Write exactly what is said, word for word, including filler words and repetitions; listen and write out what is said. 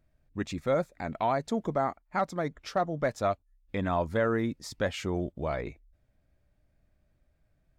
Richie Firth and I talk about how to make travel better in our very special way.